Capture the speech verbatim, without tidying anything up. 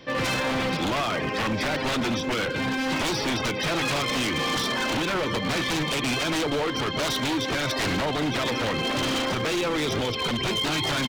Live from Jack London Square, this is the ten o'clock News. Winner of the nineteen eighty Emmy Award for Best Newscast in Northern California. The Bay Area's most complete nighttime